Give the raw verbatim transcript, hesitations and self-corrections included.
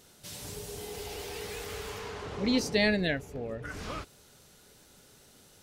What are you standing there for?